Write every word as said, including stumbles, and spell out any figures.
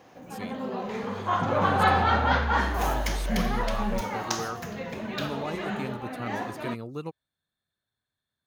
See, the weather is getting warmer, there's spray popping up everywhere, and the light at the end of the tunnel is getting a little